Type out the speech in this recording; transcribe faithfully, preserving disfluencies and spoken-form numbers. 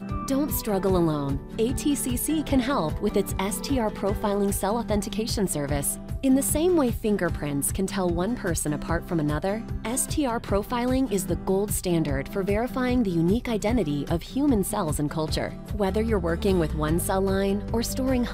Don't struggle alone. A T C C can help with its S T R profiling cell authentication service. In the same way fingerprints can tell one person apart from another, S T R profiling is the gold standard for verifying the unique identity of human cells and culture. Whether you're working with one cell line or storing